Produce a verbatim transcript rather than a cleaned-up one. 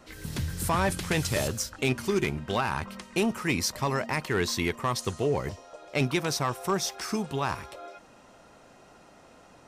Five printheads, including black, increase color accuracy across the board and give us our first true black.